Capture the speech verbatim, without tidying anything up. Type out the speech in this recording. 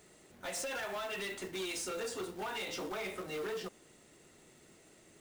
I said I wanted it to be, so this was one inch away from the original.